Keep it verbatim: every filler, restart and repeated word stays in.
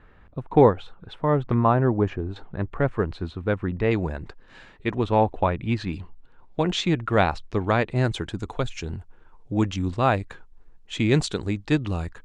Of course, as far as the minor wishes and preferences of every day went, it was all quite easy. Once she had grasped the right answer to the question, "Would you like?" she instantly did like.